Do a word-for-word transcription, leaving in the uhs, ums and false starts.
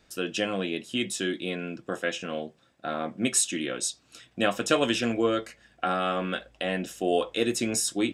that are generally adhered to in the professional uh, mix studios. Now for television work um, and for editing suite